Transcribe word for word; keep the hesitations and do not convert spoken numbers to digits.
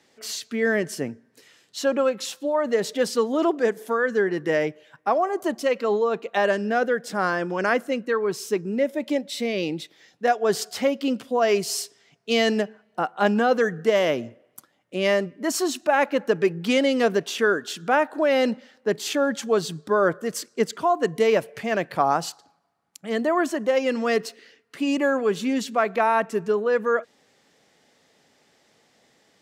experiencing. So to explore this just a little bit further today, I wanted to take a look at another time when I think there was significant change that was taking place in uh, another day. And this is back at the beginning of the church, back when the church was birthed. It's, it's called the Day of Pentecost. And there was a day in which Peter was used by God to deliver